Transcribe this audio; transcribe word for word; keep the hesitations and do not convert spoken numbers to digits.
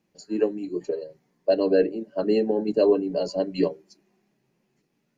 اصلی را می‌گشایند. بنابراین همه ما میتوانیم از هم بیاموزیم.